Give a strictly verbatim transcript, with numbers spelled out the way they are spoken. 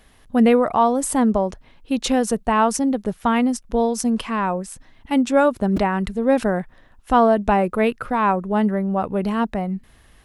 When they were all assembled, he chose a thousand of the finest bulls and cows, and drove them down to the river, followed by a great crowd wondering what would happen.